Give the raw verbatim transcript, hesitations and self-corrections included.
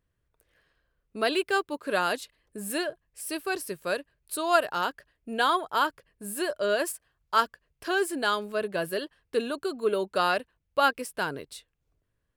مَلیٖکا پُکھراج زٕ صفر صفر ژور اکھ نَو اکھ زٕ ٲس اَکھ تھٔز نامور غزل تہٕ لُکہٕ گلوکار پٲکِستانٕچ۔